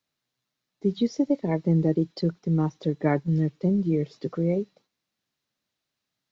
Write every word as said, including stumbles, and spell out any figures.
Did you see the garden that it took the master gardener ten years to create?